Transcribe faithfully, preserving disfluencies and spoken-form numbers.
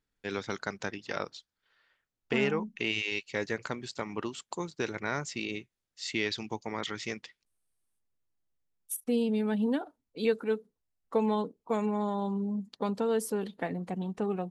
de los alcantarillados. Pero Mm, eh, que hayan cambios tan bruscos de la nada, sí, sí es un poco más reciente. sí, me imagino. Yo creo como, como mm, con todo eso del calentamiento global.